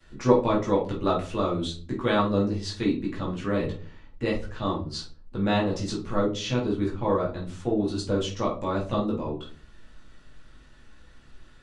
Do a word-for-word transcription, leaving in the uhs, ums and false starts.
Drop by drop the blood flows, the ground under his feet becomes red. Death comes. The man at his approach shudders with horror and falls as though struck by a thunderbolt.